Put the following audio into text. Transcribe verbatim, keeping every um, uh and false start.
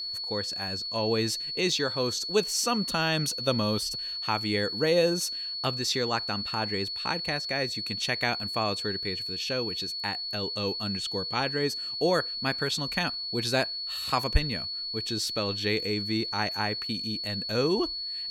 Of course, as always, is your host with sometimes the most, Javier Reyes of this here Locked On Padres podcast. Guys, you can check out and follow the Twitter page for the show, which is at LO underscore Padres, or my personal account, which is at Javapino, which is spelled J A V I I P E N O.